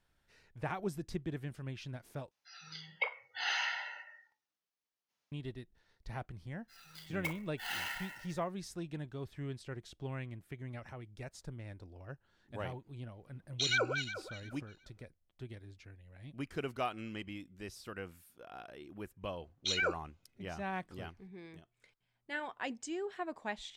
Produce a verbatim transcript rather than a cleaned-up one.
That was the tidbit of information that felt needed it to happen here. Do you know what I mean? Like he, he's obviously going to go through and start exploring and figuring out how he gets to Mandalore and right. how, you know, and, and what he needs, sorry, we, for to get to get his journey, right? We could have gotten maybe this sort of uh, with Bo later on. Yeah. Exactly. Yeah. Mm-hmm. yeah. Now, I do have a question